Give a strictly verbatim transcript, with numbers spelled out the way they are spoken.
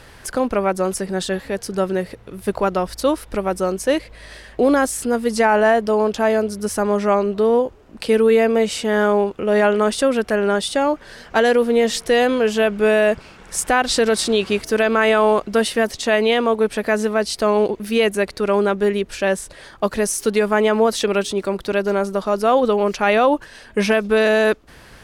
prowadzących naszych cudownych wykładowców prowadzących. U nas na wydziale, dołączając do samorządu, kierujemy się lojalnością, rzetelnością, ale również tym, żeby starsze roczniki, które mają doświadczenie, mogły przekazywać tą wiedzę, którą nabyli przez okres studiowania młodszym rocznikom, które do nas dochodzą, dołączają, żeby